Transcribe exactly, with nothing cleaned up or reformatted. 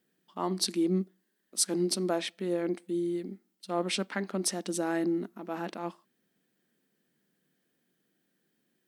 Raum zu geben. Das können zum Beispiel irgendwie sorbische Punkkonzerte sein, aber halt auch